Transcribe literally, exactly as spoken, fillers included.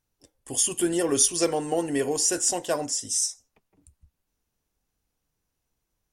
Pour soutenir le sous-amendement numéro sept cent quarante-six.